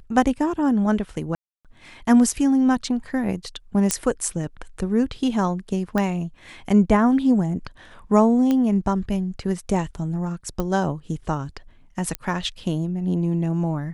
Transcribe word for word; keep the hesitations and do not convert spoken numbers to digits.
But he got on wonderfully well, and was feeling much encouraged when his foot slipped, the root he held gave way, and down he went, rolling and bumping to his death on the rocks below, he thought, as a crash came and he knew no more.